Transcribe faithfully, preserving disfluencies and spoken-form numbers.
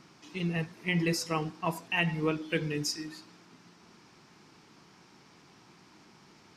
in an endless round of annual pregnancies.